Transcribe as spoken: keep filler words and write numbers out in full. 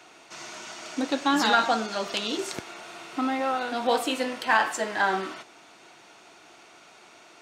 Look at that. Zoom up on the little thingies. Oh my god. The horses and cats and um